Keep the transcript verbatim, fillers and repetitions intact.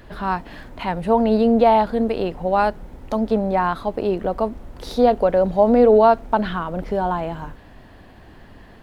ค่ะแถมช่วงนี้ยิ่งแย่ขึ้นไปอีกเพราะว่าต้องกินยาเข้าไปอีกแล้วก็เครียดกว่าเดิมเพราะไม่รู้ว่าปัญหามันคืออะไรอะค่ะ